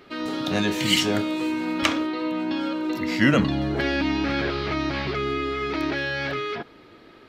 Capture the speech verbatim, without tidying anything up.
And if he's there, you shoot him.